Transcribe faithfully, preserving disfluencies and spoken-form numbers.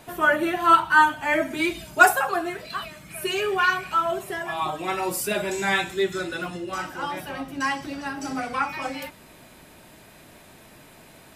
For here on R B. What's up, my name? C one oh seven. Uh, one oh seven nine Cleveland, the number one. one oh seven nine Cleveland, number one for here.